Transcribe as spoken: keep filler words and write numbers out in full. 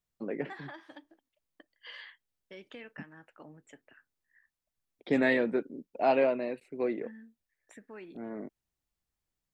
なんだけど。いけるかなとか思っちゃった。いけないよ。あれはね、すごいよ。うん、すごい。うん